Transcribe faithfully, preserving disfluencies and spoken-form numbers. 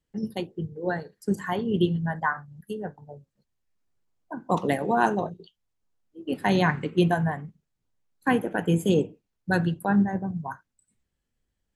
ไม่มีใครกินด้วยสุดท้ายอยู่ดีมันมาดังที่แบบงงบอกแล้วว่าอร่อยไม่มีใครอยากจะกินตอนนั้นใครจะปฏิเสธบาร์บีคอนได้บ้างวะ